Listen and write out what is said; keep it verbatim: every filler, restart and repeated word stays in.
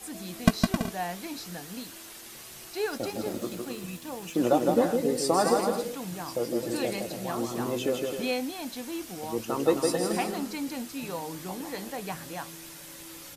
自己对事物的认识能力。只有真正体会宇宙之大之重要，个人之渺小，脸面之微薄，才能真正具有容人的雅量。